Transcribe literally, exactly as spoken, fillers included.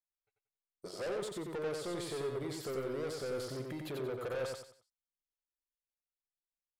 За узкой полосой серебристого леса ослепительно красный